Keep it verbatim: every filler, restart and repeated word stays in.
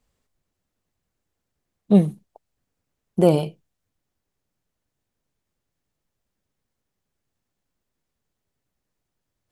음, 네.